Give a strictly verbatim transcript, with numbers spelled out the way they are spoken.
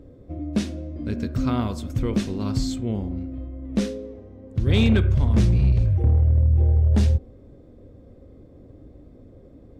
Let the clouds of throatful lust swarm. Rain upon me.